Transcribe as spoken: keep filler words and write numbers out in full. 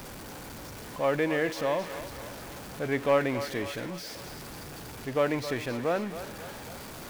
coordinates of recording stations. Recording station one,